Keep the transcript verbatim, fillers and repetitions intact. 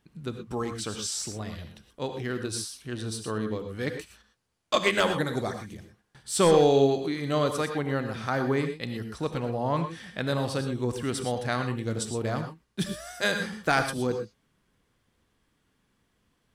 the brakes are slammed. Oh, here this here's this story about Vic. Okay, now we're gonna go back again. So, you know, it's like when you're on the highway and you're clipping along, and then all of a sudden you go through a small town and you got to slow down. That's what